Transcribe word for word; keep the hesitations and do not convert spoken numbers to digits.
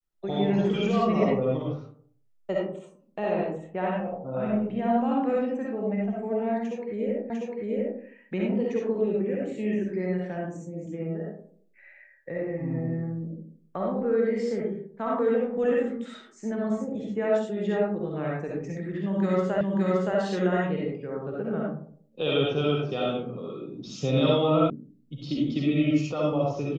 O Korkutucu yürütülüşleri. anlamda mı? Evet, evet. Yani o, hani bir He. yandan böyle tabii o metaforlar çok iyi, çok iyi. Benim de çok oluyor biliyor musun Yüzüklerin Efendisi'ni izleyeli? Ee, Hmm. Ama böyle şey, tam böyle Hollywood sinemasının ihtiyaç duyacağı konular tabii. Çünkü bütün o görsel şölen gerekiyor orada, değil mi? Evet evet, yani e, sene olarak iki, iki bin üçten bahsediyoruz.